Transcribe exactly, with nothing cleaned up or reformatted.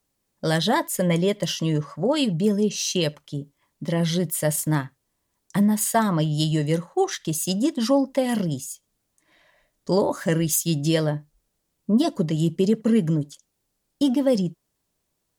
Ложатся на летошнюю хвою белые щепки, дрожит сосна, а на самой ее верхушке сидит желтая рысь. Плохо рысье дело, некуда ей перепрыгнуть. И говорит: